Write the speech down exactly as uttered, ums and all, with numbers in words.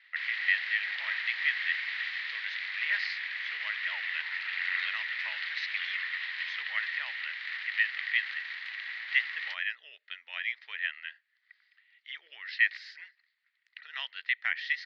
til menn eller bare til kvinner. Når det sto les, så var det til alle. Når han befalte skriv, så var det til alle, til menn og kvinner. Dette var en åpenbaring for henne. I oversettelsen hun hadde til persisk,